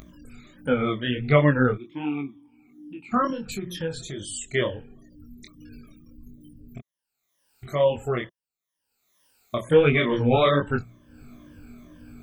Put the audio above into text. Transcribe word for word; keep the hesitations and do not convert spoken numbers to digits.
uh, being governor of the town, determined to test his skill. He called for a, a filling it with water.